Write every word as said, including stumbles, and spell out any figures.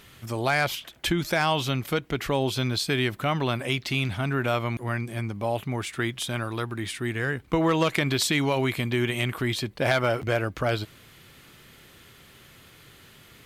The last two thousand foot patrols in the city of Cumberland, eighteen hundred of them were in, in the Baltimore Street Center, Liberty Street area. But we're looking to see what we can do to increase it, to have a better presence.